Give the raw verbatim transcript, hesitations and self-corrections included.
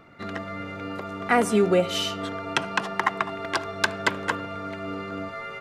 As you wish.